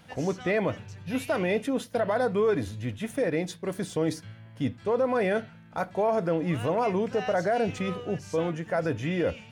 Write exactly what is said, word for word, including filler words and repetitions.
como tema justamente os trabalhadores de diferentes profissões que toda manhã acordam e vão à luta para garantir o pão de cada dia.